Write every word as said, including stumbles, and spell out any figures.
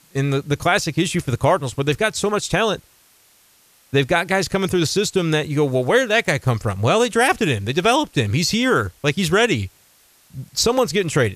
in the, the classic issue for the Cardinals, where they've got so much talent. They've got guys coming through the system that you go, well, where did that guy come from? Well, they drafted him. They developed him. He's here. Like, he's ready. Someone's getting traded.